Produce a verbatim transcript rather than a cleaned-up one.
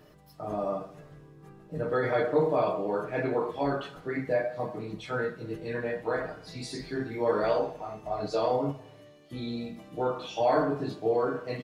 uh, in a very high profile board, had to work hard to create that company and turn it into internet brands. He secured the U R L on, on his own. He worked hard with his board, and